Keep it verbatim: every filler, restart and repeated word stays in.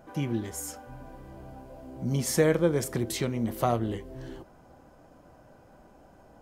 Tibles. Mi ser de descripción inefable,